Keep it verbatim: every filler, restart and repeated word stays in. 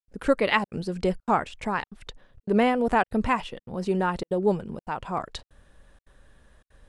The crooked atoms of Descartes triumphed. The man without compassion was united a woman without heart.